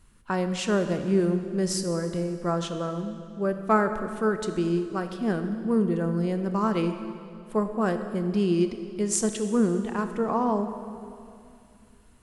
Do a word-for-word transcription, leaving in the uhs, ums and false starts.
I am sure that you, Monsieur de Bragelonne, would far prefer to be, like him, wounded only in the body. For what, indeed, is such a wound after all?